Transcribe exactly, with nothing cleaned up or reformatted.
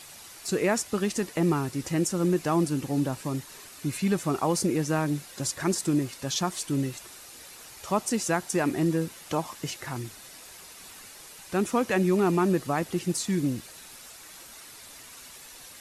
Zuerst berichtet Emma, die Tänzerin mit Down-Syndrom, davon, wie viele von außen ihr sagen, das kannst du nicht, das schaffst du nicht. Trotzig sagt sie am Ende, doch, ich kann. Dann folgt ein junger Mann mit weiblichen Zügen.